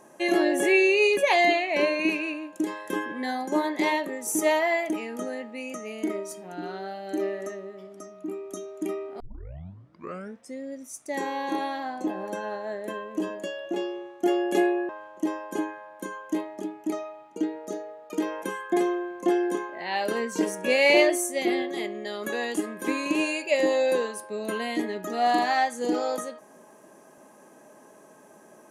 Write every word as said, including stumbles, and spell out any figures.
it was easy. No one ever said it would be this hard. Right to the start. I was just guessing at numbers and figures, pulling the puzzles apart.